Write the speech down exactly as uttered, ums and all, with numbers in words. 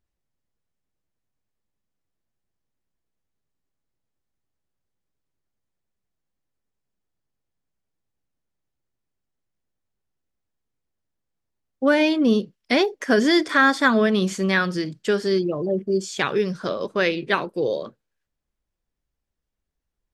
威尼，诶，可是它像威尼斯那样子，就是有类似小运河会绕过。